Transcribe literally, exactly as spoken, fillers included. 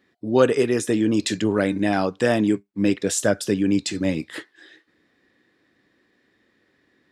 what it is that you need to do right now, then you make the steps that you need to make.